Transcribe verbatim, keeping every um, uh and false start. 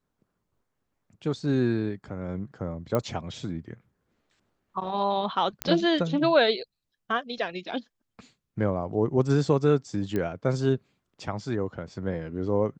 就是可能可能比较强势一点。哦，好，就是其实我也有啊，你讲你讲。没有啦，我我只是说这是直觉啊，但是强势有可能是妹的，比如说